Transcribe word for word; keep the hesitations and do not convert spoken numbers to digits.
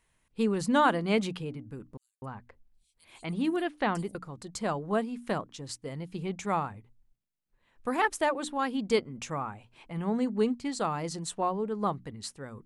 He was not an educated bootblack, and he would have found it difficult to tell what he felt just then if he had tried. Perhaps that was why he didn't try, and only winked his eyes and swallowed a lump in his throat.